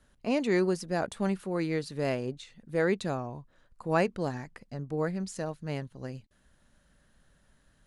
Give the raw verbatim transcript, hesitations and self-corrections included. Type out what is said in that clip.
Andrew was about twenty-four years of age, very tall, quite black, and bore himself manfully.